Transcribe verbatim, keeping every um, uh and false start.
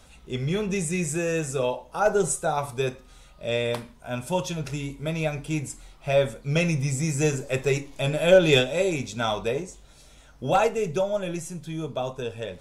immune diseases or other stuff that uh, unfortunately many young kids have many diseases at a, an earlier age nowadays. Why they don't want to listen to you about their health?